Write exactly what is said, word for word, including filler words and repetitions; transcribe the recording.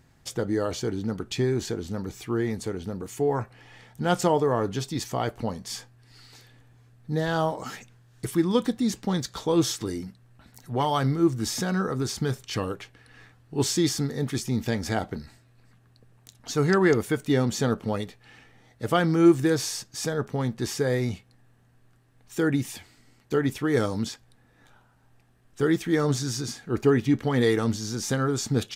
S W R, so does number two, so does number three, and so does number four. And that's all there are, just these five points. Now, if we look at these points closely, while I move the center of the Smith chart, we'll see some interesting things happen. So here we have a fifty ohm center point. If I move this center point to, say, thirty, thirty-three ohms, thirty-three ohms is, or thirty-two point eight ohms is the center of the Smith